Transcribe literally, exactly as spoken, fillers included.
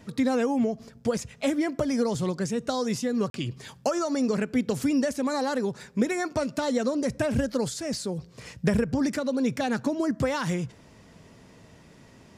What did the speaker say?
cortina de humo, pues es bien peligroso lo que se ha estado diciendo aquí. Hoy domingo, repito, fin de semana largo, miren en pantalla dónde está el retroceso de República Dominicana, cómo el peaje